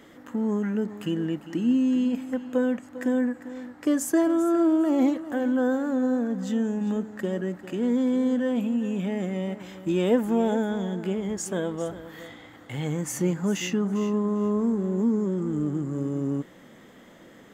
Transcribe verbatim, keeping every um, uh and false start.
फूल खिलती है पढ़कर के सल्ले अला झूम कर के रही है ये वागे सवा। ऐसी खुशबू